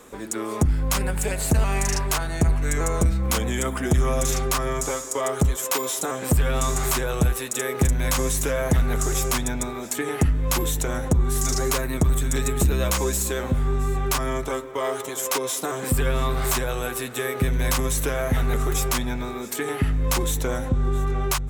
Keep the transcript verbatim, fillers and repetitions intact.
Веду, мы нам вечно, они оклюют, мы не оклюют, мою так пахнет вкусно. Сделал, сделал эти деньги мне густо. Она хочет меня, но внутри пусто. Но когда-нибудь увидимся, допустим. Мою так пахнет вкусно. Сделал, сделал эти деньги мне густо. Она хочет меня, но внутри пусто.